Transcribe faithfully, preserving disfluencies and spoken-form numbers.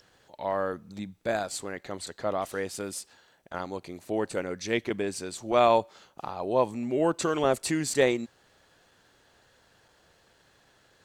are the best when it comes to cutoff races, and I'm looking forward to it. I know Jacob is as well. Uh, we'll have more Turn Left Tuesday.